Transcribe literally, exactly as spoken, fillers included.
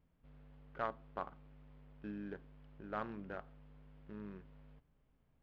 K, L, lambda, m.